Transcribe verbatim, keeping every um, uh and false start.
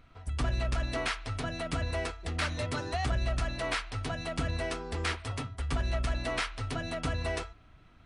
बल्ले बल्ले बल्ले बल्ले बल्ले बल्ले बल्ले बल्ले बल्ले बल्ले बल्ले बल्ले बल्ले बल्ले